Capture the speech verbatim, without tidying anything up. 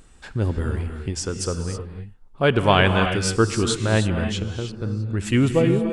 Milbury, he said suddenly, I divine that this virtuous man you mention has been refused by you?